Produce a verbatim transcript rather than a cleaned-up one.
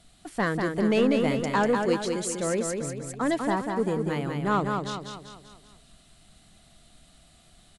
Founded the main event out of which this story springs on a fact within my own knowledge.